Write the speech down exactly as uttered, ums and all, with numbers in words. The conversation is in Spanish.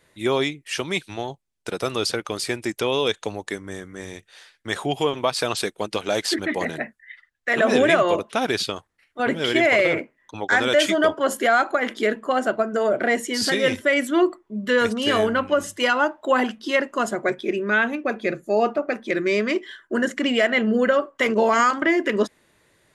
Y hoy yo mismo, tratando de ser consciente y todo, es como que me, me, me juzgo en base a no sé cuántos likes me ponen. Te No lo me debería juro. importar eso. No me debería importar. Porque Como cuando era antes uno chico. posteaba cualquier cosa. Cuando recién salió el Sí, Facebook, Dios mío, este, uno mm, posteaba cualquier cosa, cualquier imagen, cualquier foto, cualquier meme. Uno escribía en el muro, tengo hambre, tengo